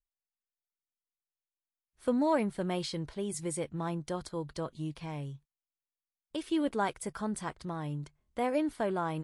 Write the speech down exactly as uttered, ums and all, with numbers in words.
For more information, please visit mind dot org dot U K. If you would like to contact Mind, their info line